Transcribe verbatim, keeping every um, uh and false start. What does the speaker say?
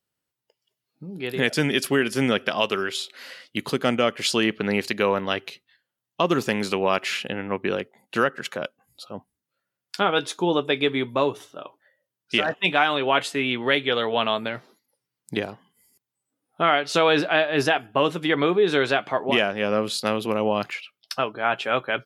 Get it. It's in. It's weird. It's in like the others. You click on Doctor Sleep, and then you have to go in like other things to watch, and it'll be like director's cut. So, oh, that's cool that they give you both, though. So yeah. I think I only watched the regular one on there. Yeah. All right. So is uh, is that both of your movies, or is that part one? Yeah, yeah. That was that was what I watched. Oh, gotcha. Okay.